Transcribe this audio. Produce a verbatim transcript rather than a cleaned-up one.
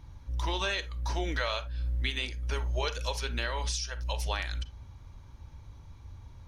Kule Kunga, meaning the wood of the narrow strip of land.